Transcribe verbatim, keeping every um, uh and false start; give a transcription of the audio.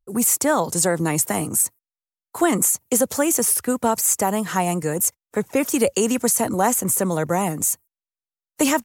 we still deserve nice things. Quince is a place to scoop up stunning high-end goods for fifty to eighty percent less than similar brands. They have